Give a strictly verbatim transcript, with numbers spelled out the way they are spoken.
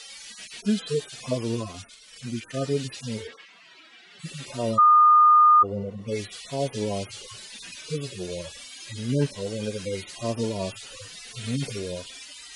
This level off can be properly smooth. You can call on when it lays causal off physical work, and mental when it lays causal off mental work.